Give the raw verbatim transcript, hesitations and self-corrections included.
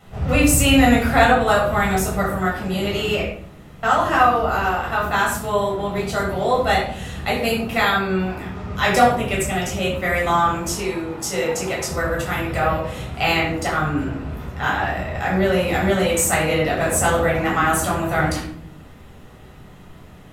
We've seen an incredible outpouring of support from our community. Well, how uh, how fast we'll we'll reach our goal, but I think um, I don't think it's going to take very long to, to to get to where we're trying to go, and um, uh, I'm really I'm really excited about celebrating that milestone with our entire